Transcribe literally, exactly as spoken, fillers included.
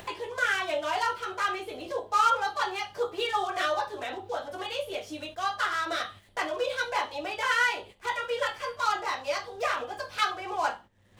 ขึ้นมาอย่างน้อยเราทำตามในสิ่งที่ถูกต้องแล้วตอนนี้คือพี่รู้นะว่าถึงแม้ผู้ป่วยเขาจะไม่ได้เสียชีวิตก็ตามอ่ะแต่น้องพี่ทำแบบนี้ไม่ได้ถ้าน้องพี่รัดขั้นตอนแบบนี้ทุกอย่างมันก็จะพังไปหมด